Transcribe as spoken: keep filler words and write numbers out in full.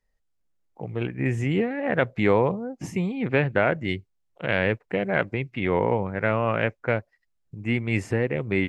Como ele dizia, era pior, sim, verdade. É, a época era bem pior, era uma época de miséria